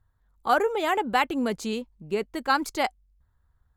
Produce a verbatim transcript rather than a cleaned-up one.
அருமையான பேட்டிங் மச்சி, கெத்து காமிச்சிட்ட.